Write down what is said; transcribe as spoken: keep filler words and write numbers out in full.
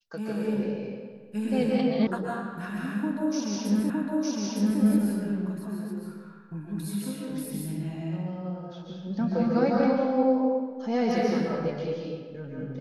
う画で。ん。ええ、で、あ、なるほど。別で、別で住むのか。そうですか。面白いですね。そうそうそう、なんか意外と早い時間にできるん